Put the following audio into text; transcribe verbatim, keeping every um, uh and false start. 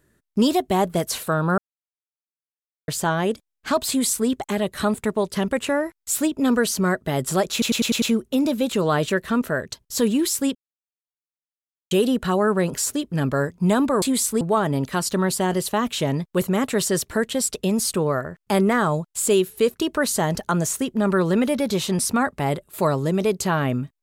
Need a bed that's firmer side? Helps you sleep at a comfortable temperature? Sleep Number smart beds let you individualize your comfort, so you sleep. J D Power ranks Sleep Number number two sleep one in customer satisfaction with mattresses purchased in-store. And now, save fifty percent on the Sleep Number limited edition smart bed for a limited time.